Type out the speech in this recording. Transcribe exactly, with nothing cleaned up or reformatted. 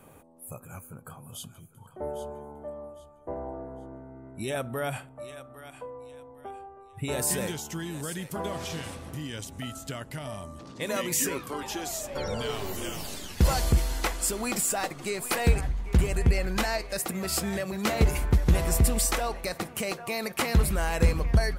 Fuck it, I'm finna call up some people. Yeah, bruh. Yeah, bruh. Yeah, bruh. P S A. Industry Ready Production. P S beats dot com. N L B C. Purchase now, now. Fuck it. So we decided to get faded. Get it in the night, that's the mission, and we made it. Niggas too stoked, got the cake and the candles. Nah, it ain't my birthday.